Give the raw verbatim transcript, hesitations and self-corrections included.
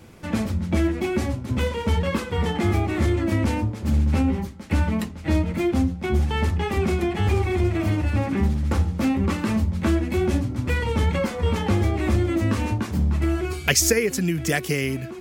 I say it's a new decade,